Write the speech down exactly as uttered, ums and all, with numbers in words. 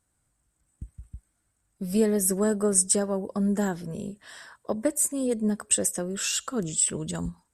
"Wiele złego zdziałał on dawniej, obecnie jednak przestał już szkodzić ludziom."